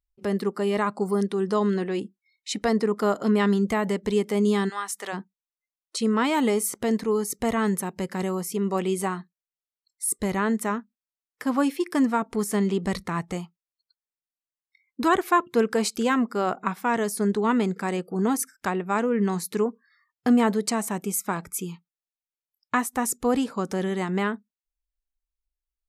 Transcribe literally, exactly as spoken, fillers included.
pentru că era cuvântul Domnului și pentru că îmi amintea de prietenia noastră, ci mai ales pentru speranța pe care o simboliza. Speranța că voi fi cândva pus în libertate. Doar faptul că știam că afară sunt oameni care cunosc calvarul nostru îmi aducea satisfacție. Asta spori hotărârea mea